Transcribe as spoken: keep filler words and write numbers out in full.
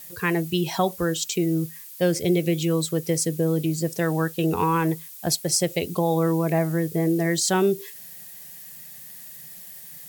kind of be helpers to those individuals with disabilities. If they're working on a specific goal or whatever, then there's some